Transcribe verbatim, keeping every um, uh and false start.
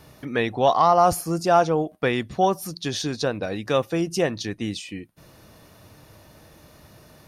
美国阿拉斯加州北坡自治市镇的一个非建制地区。